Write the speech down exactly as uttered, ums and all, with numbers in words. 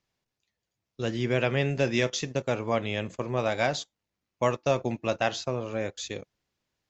L'alliberament de diòxid de carboni en forma de gas porta a completar-se la reacció.